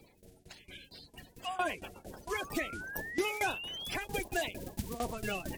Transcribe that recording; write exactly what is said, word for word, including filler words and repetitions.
Oi! Rookie! You're up! Come with me! Robber Knight!